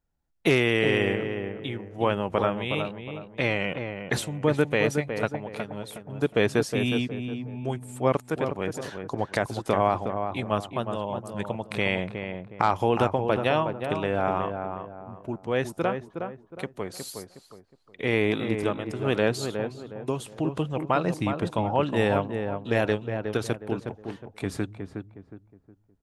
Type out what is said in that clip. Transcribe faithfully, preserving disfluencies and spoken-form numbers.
Eh, y bueno, para mí eh, es un buen D P S, o sea, como que no es un D P S así muy fuerte, pero pues como que hace su trabajo. Y más cuando tiene como que a Hold acompañado, que le da un pulpo extra, que pues eh, literalmente sus habilidades son dos pulpos normales y pues con Hold le da, le daré un tercer pulpo, que es el